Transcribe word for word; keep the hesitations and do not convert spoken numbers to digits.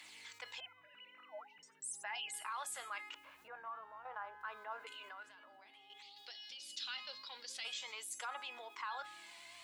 The people who hold you to the space, Alison, like, you're not alone. I, I know that you know that already. But this type of conversation is going to be more palatable.